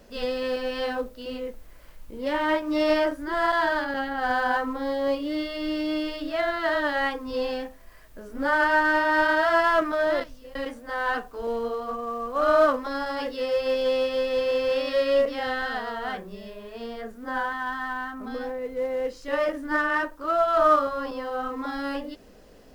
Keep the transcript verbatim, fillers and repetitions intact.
девки, я не знамые, я не знамые, знакомые, я не знамые, знакомые.